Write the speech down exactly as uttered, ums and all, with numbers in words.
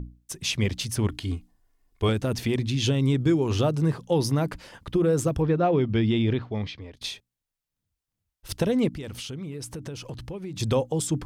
śmierci córki. Poeta twierdzi, że nie było żadnych oznak, które zapowiadałyby jej rychłą śmierć. W terenie pierwszym jest też odpowiedź do osób